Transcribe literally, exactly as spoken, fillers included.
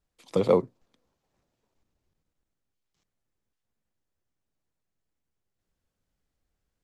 مختلف قوي.